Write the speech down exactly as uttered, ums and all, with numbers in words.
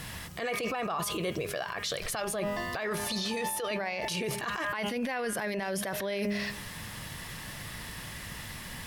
And I think my boss hated me for that, actually, because I was like, I refused to like right. do that. I think that was, I mean, that was definitely